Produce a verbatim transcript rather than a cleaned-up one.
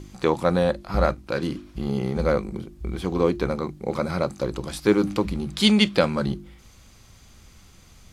ってお金払ったり、なんか食堂行ってなんかお金払ったりとかしてる時に金利ってあんまり